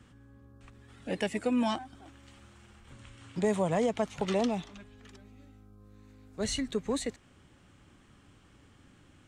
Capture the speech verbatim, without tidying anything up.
Euh, T'as fait comme moi. Ben voilà, il n'y a pas de problème. Voici le topo. C'est